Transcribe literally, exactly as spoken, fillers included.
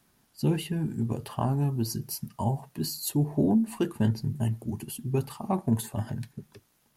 Solche Übertrager besitzen auch bis zu hohen Frequenzen ein gutes Übertragungsverhalten.